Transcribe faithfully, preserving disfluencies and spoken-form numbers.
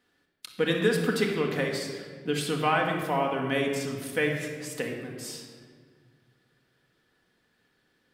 But in this particular case, the surviving father made some faith statements.